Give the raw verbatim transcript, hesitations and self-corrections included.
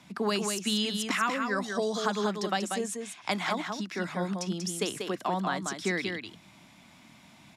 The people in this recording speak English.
Giveaway speeds power your whole huddle of devices and help keep your home team safe with online security.